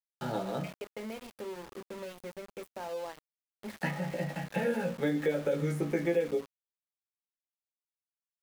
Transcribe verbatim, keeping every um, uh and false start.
Ajá. ¿Qué tener? Y tú, y tú me dices en qué estado van. Me encanta, justo te quería